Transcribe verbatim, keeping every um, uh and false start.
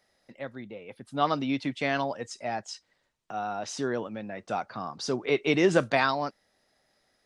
every day. If it's not on the YouTube channel, it's at uh, serial at midnight dot com. So it, it is a balance